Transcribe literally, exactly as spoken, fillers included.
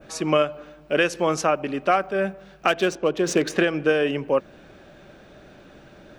maximă responsabilitate. Acest proces extrem de important.